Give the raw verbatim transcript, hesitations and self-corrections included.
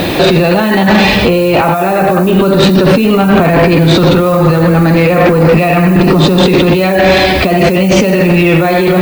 ciudadana eh, avalada por mil cuatrocientas firmas para que nosotros de alguna manera pues creáramos un consejo sectorial que, a diferencia de Riviera Valle,